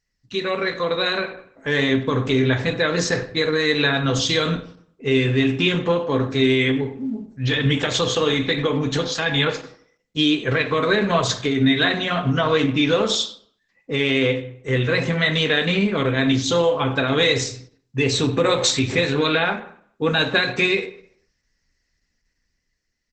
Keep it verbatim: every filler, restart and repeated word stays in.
Quiero recordar, eh, porque la gente a veces pierde la noción eh, del tiempo, porque yo en mi caso soy, tengo muchos años, y recordemos que en el año noventa y dos eh, el régimen iraní organizó a través de su proxy Hezbollah un ataque